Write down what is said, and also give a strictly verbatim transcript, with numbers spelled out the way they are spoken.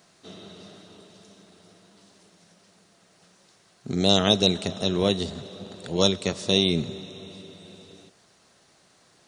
ما عدا الوجه والكفين